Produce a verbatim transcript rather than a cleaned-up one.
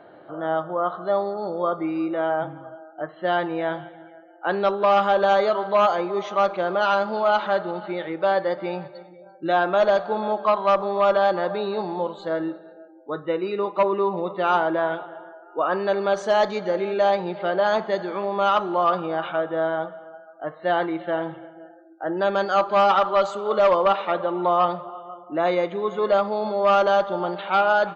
أخذناه أخذا وبيلا. الثانية أن الله لا يرضى أن يشرك معه أحد في عبادته، لا ملك مقرب ولا نبي مرسل. والدليل قوله تعالى: وأن المساجد لله فلا تدعوا مع الله أحدا. الثالثة أن من أطاع الرسول ووحد الله لا يجوز له موالاة من حاد